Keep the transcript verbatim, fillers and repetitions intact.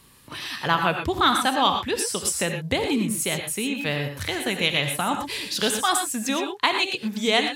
Alors, pour en savoir plus sur cette belle initiative euh, très intéressante, je reçois en studio Annick Viel,